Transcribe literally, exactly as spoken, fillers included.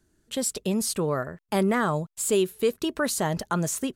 just in-store. And now, save fifty percent on the Sleep